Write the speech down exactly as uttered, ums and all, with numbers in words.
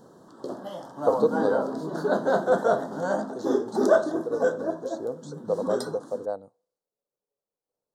Per tot plegat, és el principal centre de comunicacions de la Vall de Fergana.